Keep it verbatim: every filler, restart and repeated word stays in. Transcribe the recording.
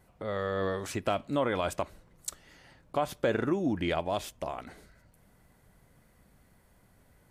öö, sitä norjalaista Kasper Ruudia vastaan.